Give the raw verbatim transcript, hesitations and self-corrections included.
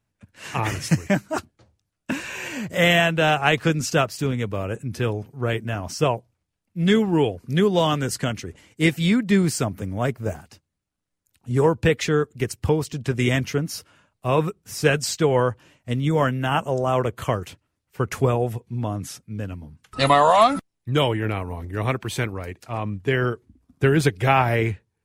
honestly. And uh, I couldn't stop stewing about it until right now. So, new rule, new law in this country. If you do something like that, your picture gets posted to the entrance of said store, and you are not allowed a cart for twelve months minimum. Am I wrong? No, you're not wrong. You're one hundred percent right. Um, there, there is a guy